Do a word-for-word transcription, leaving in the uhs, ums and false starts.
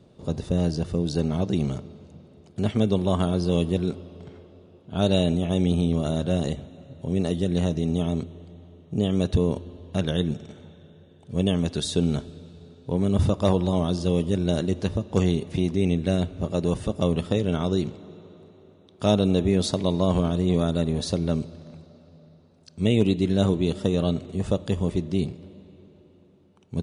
قد فاز فوزا عظيما. نحمد الله عز وجل على نعمه وآلائه، ومن أجل هذه النعم نعمة العلم ونعمة السنة، ومن وفقه الله عز وجل للتفقه في دين الله فقد وفقه لخير عظيم. قال النبي صلى الله عليه وعلى آله وسلم: من يرد الله به خيرا يفقهه في الدين.